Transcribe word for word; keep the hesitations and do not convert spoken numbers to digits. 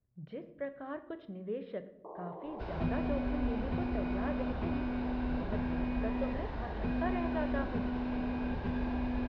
जिस प्रकार कुछ निवेशक काफी ज्यादा जोखिम लेने को तैयार रहते हैं, वह देखकर तो मैं भौंचक्का रह जाता हूँ।